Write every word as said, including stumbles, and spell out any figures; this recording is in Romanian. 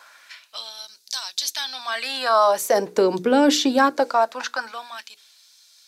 Da, aceste anomalii se întâmplă și iată că atunci când luăm atitudine